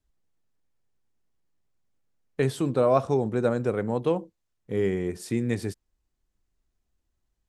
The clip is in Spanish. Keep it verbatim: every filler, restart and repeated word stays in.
Es un trabajo completamente remoto, eh, sin necesidad.